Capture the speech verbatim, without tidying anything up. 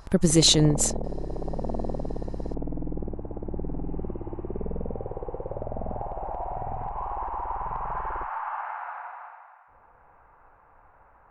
Prepositions.